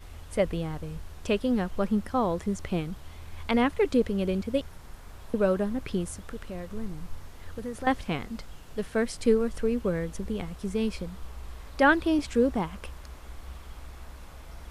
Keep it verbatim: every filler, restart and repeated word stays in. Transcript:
said the Abbé, taking up what he called his pen, and after dipping it into the ink, he wrote on a piece of prepared linen, with his left hand, the first two or three words of the accusation. Dantès drew back,